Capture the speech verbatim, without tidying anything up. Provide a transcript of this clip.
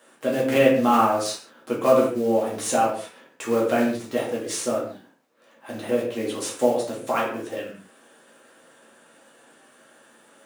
Then appeared Mars, the god of war himself, to avenge the death of his son, and Hercules was forced to fight with him.